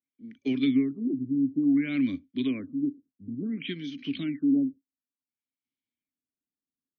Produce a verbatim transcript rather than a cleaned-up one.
orada gördün mü? Bizim ülkeye uyar mı? Bu da var. Çünkü bizim ülkemizi tutan şeyler